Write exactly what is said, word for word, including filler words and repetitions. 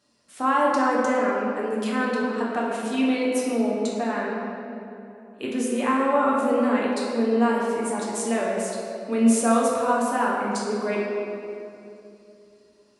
Fire died down, and the candle had but a few minutes more to burn. It was the hour of the night when life is at its lowest, when souls pass out into the great